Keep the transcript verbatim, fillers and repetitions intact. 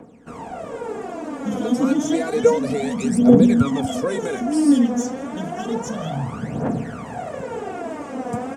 Time to be added on here is a minimum of three minutes.